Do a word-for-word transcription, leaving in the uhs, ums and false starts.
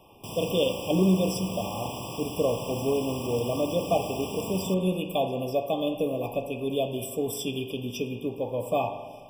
Perché all'università, purtroppo, voi non voi, la maggior parte dei professori ricadono esattamente nella categoria dei fossili che dicevi tu poco fa,